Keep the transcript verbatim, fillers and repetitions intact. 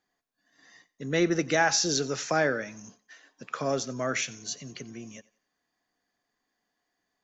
It may be the gases of the firing that cause the Martians inconvenient.